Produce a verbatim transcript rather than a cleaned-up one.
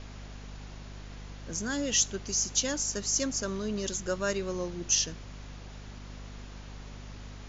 Знаешь, что ты сейчас совсем со мной не разговаривала лучше.